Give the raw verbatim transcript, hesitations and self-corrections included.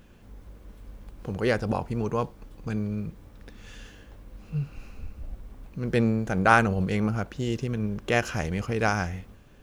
ผมก็อยากจะบอกพี่มูดว่ามันมันเป็นสันดานของผมเองมั้งครับพี่ที่มันแก้ไขไม่ค่อยได้